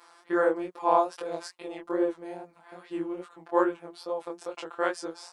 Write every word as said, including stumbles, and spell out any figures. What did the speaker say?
Here I may pause to ask any brave man how he would have comported himself in such a crisis.